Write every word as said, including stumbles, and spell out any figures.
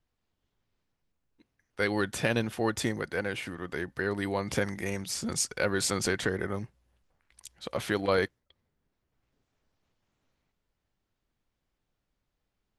They were ten and fourteen with Dennis Schroeder. They barely won ten games since ever since they traded him. So I feel like